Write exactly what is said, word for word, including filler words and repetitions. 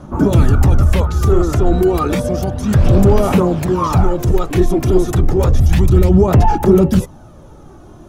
Bah, y'a pas de vaccin sans moi, les sont gentils pour moi. Sans bois, en boîte, les ambiances de boîte. Tu veux de la watt, de la